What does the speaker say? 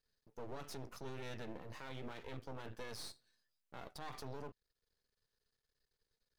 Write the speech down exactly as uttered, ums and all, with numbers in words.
the what's included and, and how you might implement this. Uh, talked a little